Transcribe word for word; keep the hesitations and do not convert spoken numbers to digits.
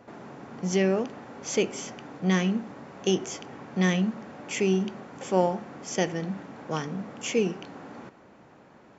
Zero six nine eight nine three four seven one three